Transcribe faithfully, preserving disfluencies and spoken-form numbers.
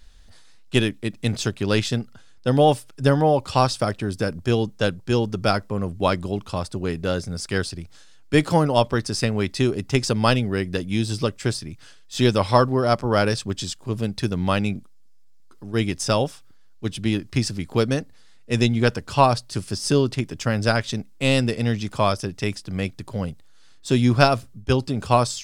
get it, it in circulation. They're more they're more cost factors that build that build the backbone of why gold costs the way it does in the scarcity. Bitcoin operates the same way too. It takes a mining rig that uses electricity. So you have the hardware apparatus, which is equivalent to the mining rig itself, which would be a piece of equipment. And then you got the cost to facilitate the transaction and the energy cost that it takes to make the coin. So you have built-in costs